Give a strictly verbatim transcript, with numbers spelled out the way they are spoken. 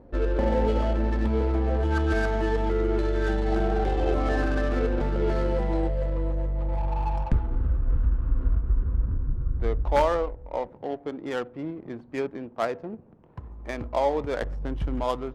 The core of OpenERP is built in Python, and all the extension models